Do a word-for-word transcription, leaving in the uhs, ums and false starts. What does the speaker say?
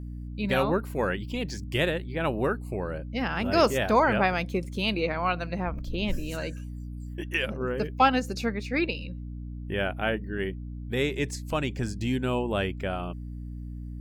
You, you know? gotta work for it. You can't just get it. You gotta work for it. Yeah, I can like, go to the yeah, store and yeah. buy my kids candy if I wanted them to have candy. Like, yeah, right. The fun is the trick or treating. Yeah, I agree. They. It's funny because do you know like, um,